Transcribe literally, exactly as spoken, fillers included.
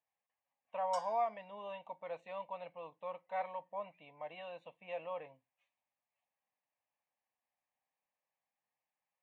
Trabajó a menudo en cooperación con el productor Carlo Ponti, marido de Sofía Loren.